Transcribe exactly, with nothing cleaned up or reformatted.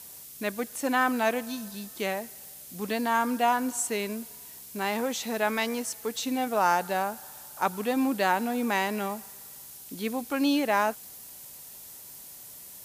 Neboť se nám narodí dítě, bude nám dán syn, na jehož rameni spočine vláda a bude mu dáno jméno Divuplný rád,